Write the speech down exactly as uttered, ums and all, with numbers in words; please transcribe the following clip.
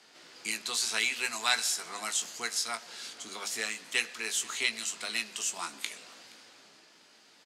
Y entonces ahí renovarse, renovar su fuerza, su capacidad de intérprete, su genio, su talento, su ángel.